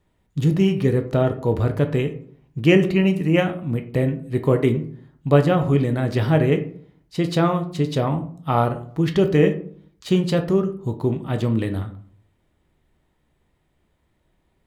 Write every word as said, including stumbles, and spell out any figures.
ᱡᱩᱫᱤ ᱜᱨᱮᱯᱷᱛᱟᱨ ᱠᱚᱵᱷᱟᱨ ᱠᱟᱛᱮ ᱜᱮᱞ ᱴᱤᱲᱤᱡ ᱨᱮᱭᱟᱜ ᱢᱤᱫᱴᱮᱱ ᱨᱮᱠᱚᱨᱰᱤᱝ ᱵᱟᱡᱟᱣ ᱦᱩᱭ ᱞᱮᱱᱟ ᱡᱟᱦᱟᱸᱨᱮ ᱪᱮᱸᱪᱟᱣ ᱪᱮᱸᱪᱟᱣ ᱟᱨ ᱯᱩᱥᱴᱟᱹᱣᱛᱮ ᱪᱷᱤᱝᱪᱷᱟᱹᱛᱩᱨ ᱦᱩᱠᱩᱢ ᱟᱸᱡᱚᱢ ᱞᱮᱱᱟ ᱾